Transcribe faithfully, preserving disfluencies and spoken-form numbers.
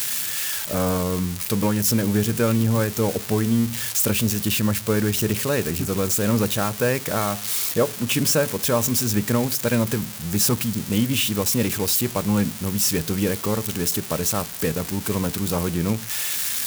Um, to bylo něco neuvěřitelného, je to opojný, strašně se těším, až pojedu ještě rychleji, takže tohle je jenom začátek a jo, učím se, potřeboval jsem si zvyknout tady na ty vysoký, nejvyšší vlastně rychlosti, padnul nový světový rekord, dvě stě padesát pět celá pět kilometrů za hodinu,